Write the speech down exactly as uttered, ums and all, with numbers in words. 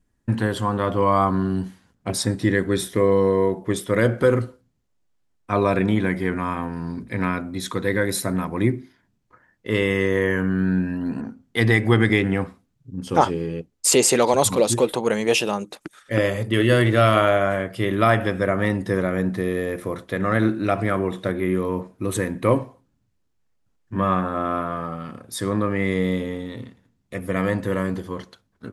Niente, sono andato a, a sentire questo, questo rapper all'Arenile, che è una, è una discoteca che sta a Napoli, e, mm, ed è Gue Pequeno, non so Ah, se, sì, sì, lo se conosco, lo conosci. ascolto pure, mi piace tanto. Eh, devo dire la verità che il live è veramente, veramente forte. Non è la prima volta che io lo sento, ma secondo me è veramente, veramente forte.